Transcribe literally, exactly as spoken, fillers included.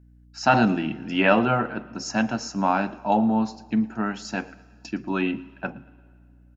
Suddenly the elder at the center smiled almost imperceptibly at